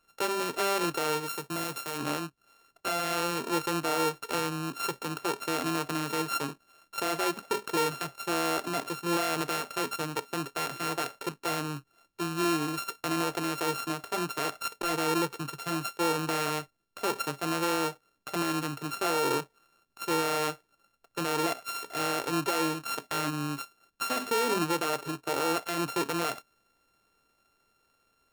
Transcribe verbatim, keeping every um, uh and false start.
in the early days of my training, I was involved in Christian culture in an organisation. So I very quickly had to not just learn about coaching, but think about how that could then be used in an organisational context where they were looking to transform their culture from a real command and control to a, you know, let's uh, engage and check in with our people and keep them up.